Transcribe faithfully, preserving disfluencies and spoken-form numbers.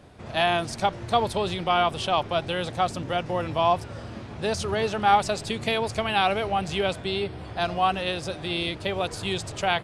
and a couple tools you can buy off the shelf, but there is a custom breadboard involved. This Razer mouse has two cables coming out of it. One's U S B, and one is the cable that's used to track